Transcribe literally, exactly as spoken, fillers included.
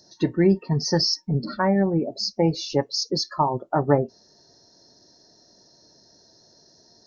debris consists entirely of spaceships is called a wraith.